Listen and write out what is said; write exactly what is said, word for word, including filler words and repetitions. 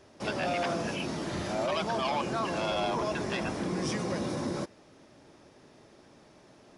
Dat is niet precies. Kan ik nou, uh, wat is dit?